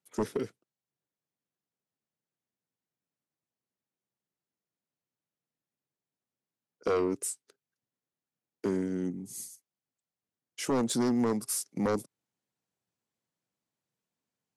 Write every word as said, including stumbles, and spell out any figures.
Evet. Ee, Şu an için en mantık,